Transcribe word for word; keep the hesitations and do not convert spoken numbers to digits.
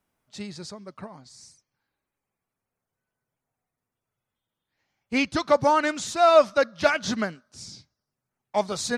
Jesus on the cross. He took upon himself the judgment of the sin